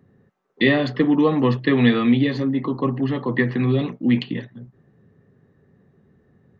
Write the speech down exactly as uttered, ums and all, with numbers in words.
Ea asteburuan bostehun edo mila esaldiko corpusa kopiatzen dudan Wikian.